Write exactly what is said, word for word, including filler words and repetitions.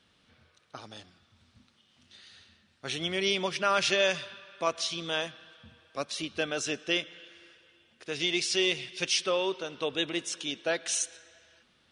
Amen. Vážení milí, možná, že patříme, patříte mezi ty, kteří, když si přečtou tento biblický text,